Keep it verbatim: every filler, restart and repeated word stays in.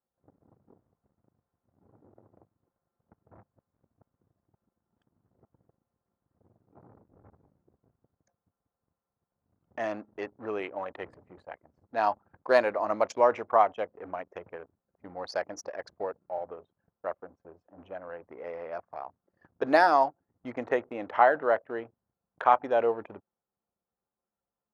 And it really only takes a few seconds. Now, granted, on a much larger project, it might take a few more seconds to export all those references and generate the A A F file. But now, you can take the entire directory, copy that over to the